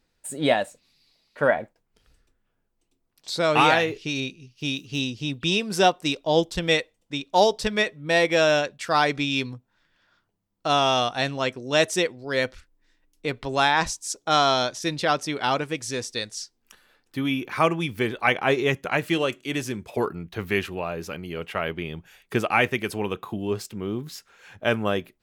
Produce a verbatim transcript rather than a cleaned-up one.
Yes, correct. So yeah, I, he he he he beams up the ultimate the ultimate mega tri-beam, uh, and like lets it rip. It blasts uh Shinchazu out of existence. Do we? How do we? Vis- I I I feel like it is important to visualize a Neo Tri-beam because I think it's one of the coolest moves, and like